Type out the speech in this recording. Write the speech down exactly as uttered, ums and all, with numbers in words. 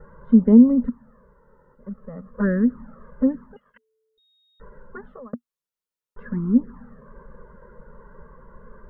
She then returned and said, First, there's where shall I tree?